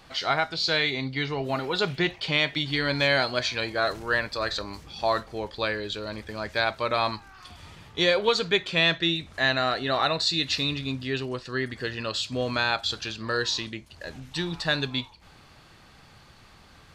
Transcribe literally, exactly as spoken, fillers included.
I have to say, in Gears of War one, it was a bit campy here and there, unless, you know, you got ran into, like, some hardcore players or anything like that. But, um, yeah, it was a bit campy, and, uh, you know, I don't see it changing in Gears of War three because, you know, small maps such as Mercy be do tend to be